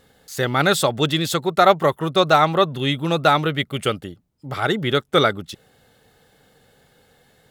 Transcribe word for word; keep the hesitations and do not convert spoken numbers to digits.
ସେମାନେ ସବୁ ଜିନିଷକୁ ତା'ର ପ୍ରକୃତ ଦାମ୍‌ର ଦୁଇଗୁଣ ଦାମ୍‌ରେ ବିକୁଚନ୍ତି, ଭାରି ବିରକ୍ତ ଲାଗୁଚି ।